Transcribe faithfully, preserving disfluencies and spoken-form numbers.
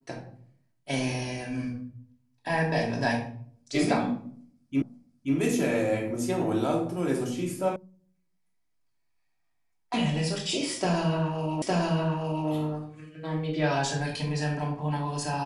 Ehm, è bello, dai, ci E inve- sta. in- invece, come si chiama quell'altro, l'esorcista? Eh, l'esorcista sta- non mi piace perché mi sembra un po' una cosa